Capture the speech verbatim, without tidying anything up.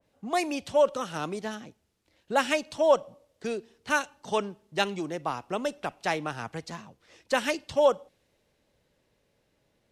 ไม่มีโทษก็หาไม่ได้และให้โทษคือถ้าคนยังอยู่ในบาปแล้วไม่กลับใจมาหาพระเจ้าจะให้โทษ